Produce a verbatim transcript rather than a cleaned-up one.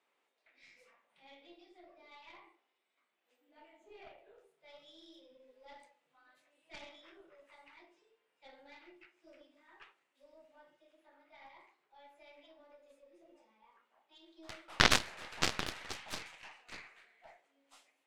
Everything is समझाया लक्ष्य सही लक्ष्य सही समझ संबंध सुविधा वो बहुत अच्छे से समझ आया और सर ने बहुत अच्छे से भी समझाया। Thank you.